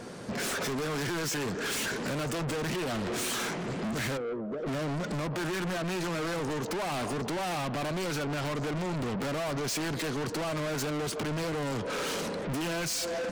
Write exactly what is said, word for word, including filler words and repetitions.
que tengo que decir, es una tontería. No, no pedirme a mí que me veo Courtois. Courtois para mí es el mejor del mundo, pero decir que Courtois no es en los primeros diez